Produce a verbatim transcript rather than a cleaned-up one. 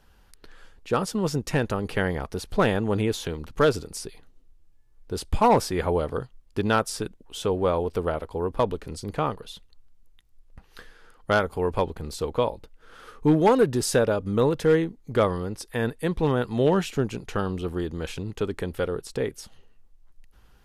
Johnson was intent on carrying out this plan when he assumed the presidency. This policy, however, did not sit so well with the radical Republicans in Congress. Radical Republicans, so-called, who wanted to set up military governments and implement more stringent terms of readmission to the Confederate States.